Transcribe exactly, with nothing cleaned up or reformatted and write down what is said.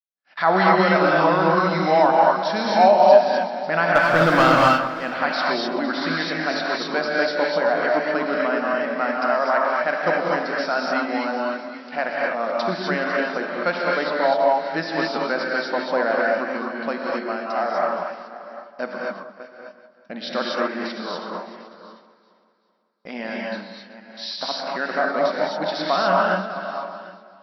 How are you going to learn who you are? Too often, man, I had a friend of mine in high school. We were seniors in high school. The best baseball player I ever played with my, my entire life. I had a couple friends that signed D one. Had a, uh, two friends that played professional baseball. This was the best baseball player I ever played with in my entire life. Ever, ever. And he started dating this girl. And stopped caring about baseball, which is fine.